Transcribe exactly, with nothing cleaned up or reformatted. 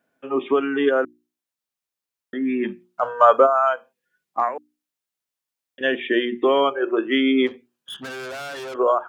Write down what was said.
نصلي عليه. أما بعد، أعوذ من الشيطان الرجيم. بسم الله الرحمن